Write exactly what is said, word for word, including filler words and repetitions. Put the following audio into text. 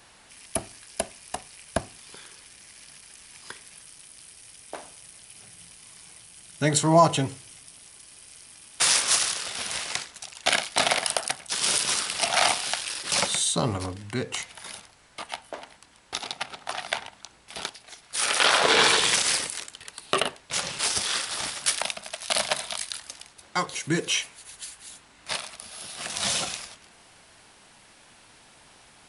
Thanks for watching. Son of a bitch. Ouch, bitch.